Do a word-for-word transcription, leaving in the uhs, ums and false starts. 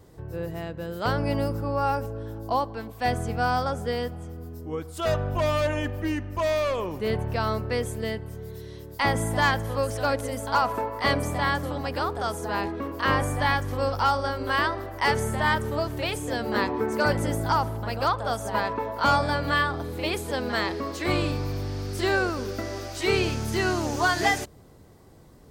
We hebben lang genoeg gewacht op een festival als dit. What's up party people? Dit kamp is lid. S staat voor Scouts is af. M staat voor my god dat is waar. A staat voor allemaal. F staat voor feesten maar. Scouts is af, my god dat is waar. Allemaal feesten maar. three, two, three, two, one, let's